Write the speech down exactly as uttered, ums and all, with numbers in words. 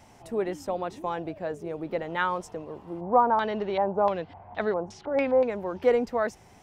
It is so much fun because, you know, we get announced and we're, we run on into the end zone and everyone's screaming and we're getting to our